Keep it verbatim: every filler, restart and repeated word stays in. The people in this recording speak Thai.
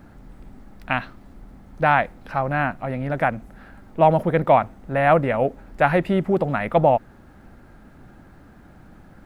อ่ะได้คราวหน้าเอาอย่างนี้แล้วกันลองมาคุยกันก่อนแล้วเดี๋ยวจะให้พี่พูดตรงไหนก็บอก